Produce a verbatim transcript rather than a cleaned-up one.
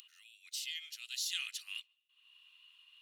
入侵者的下场。